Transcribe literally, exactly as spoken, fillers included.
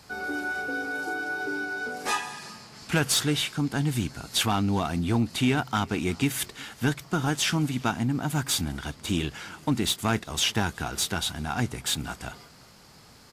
Plötzlich kommt eine Viper. Zwar nur ein Jungtier, aber ihr Gift wirkt bereits schon wie bei einem erwachsenen Reptil und ist weitaus stärker als das einer Eidechsennatter.